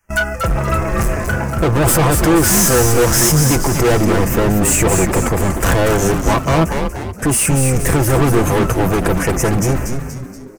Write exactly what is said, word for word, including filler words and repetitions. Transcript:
Bonsoir à tous, merci d'écouter Alien F M sur le quatre-vingt-treize point un. Je suis très heureux de vous retrouver comme chaque samedi